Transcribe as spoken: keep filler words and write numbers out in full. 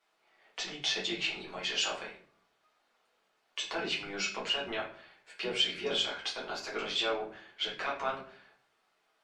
czyli trzeciej Księgi Mojżeszowej. Czytaliśmy już poprzednio w pierwszych wierszach czternastego rozdziału, że kapłan